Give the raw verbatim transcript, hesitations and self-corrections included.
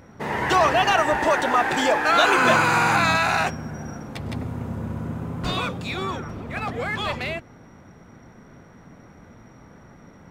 Dog, I gotta report to my P O. Let me back. Fuck you. Get up, where's it, man?